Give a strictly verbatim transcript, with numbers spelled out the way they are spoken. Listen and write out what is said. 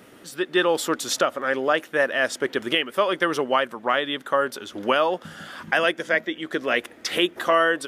that did all sorts of stuff, and I like that aspect of the game. It felt like there was a wide variety of cards as well. I like the fact that you could like take cards,